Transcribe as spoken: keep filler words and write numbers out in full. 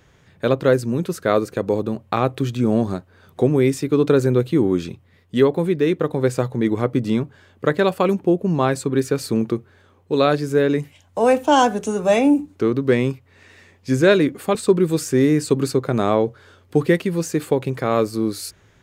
Ela traz muitos casos que abordam atos de honra, como esse que eu estou trazendo aqui hoje. E eu a convidei para conversar comigo rapidinho, para que ela fale um pouco mais sobre esse assunto. Olá, Gisele. Oi, Fábio, tudo bem? Tudo bem. Gisele, fale sobre você, sobre o seu canal. Por que é que você foca em casos